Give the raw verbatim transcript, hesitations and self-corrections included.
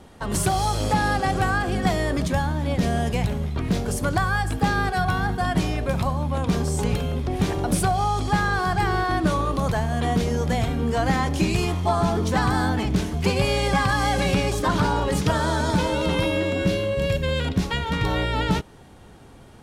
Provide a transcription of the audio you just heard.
I'm so that I cry, let me try it again. Cause my life's not a one that ever over will see. I'm so glad I know more than I knew then. Gonna keep on drowning till I reach the harvest ground.